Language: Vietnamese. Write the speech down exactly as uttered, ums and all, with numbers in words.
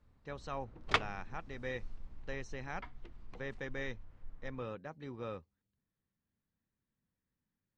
Theo sau là hát đê bê, tê xê hát, vê pê bê, em vê kép giê.